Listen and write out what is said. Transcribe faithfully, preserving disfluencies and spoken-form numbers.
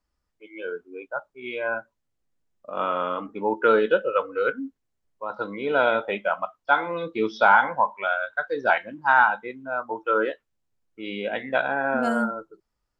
Mình ở dưới các cái uh, cái bầu trời rất là rộng lớn, và thường như là thấy cả mặt trăng chiếu sáng hoặc là các cái dải ngân hà trên uh, bầu trời ấy, thì anh đã vâng.